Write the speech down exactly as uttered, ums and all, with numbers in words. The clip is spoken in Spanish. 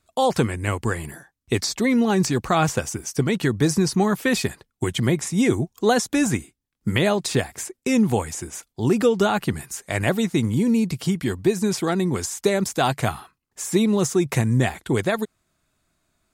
Ultimate no-brainer. It streamlines your processes to make your business more efficient, which makes you less busy. Mail checks, invoices, legal documents, and everything you need to keep your business running with Stamps dot com. Seamlessly connect with every...